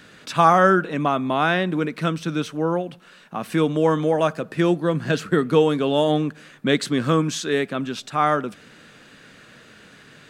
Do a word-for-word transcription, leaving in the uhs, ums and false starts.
tired in my mind when it comes to this world. I feel more and more like a pilgrim as we're going along. Makes me homesick. I'm just tired of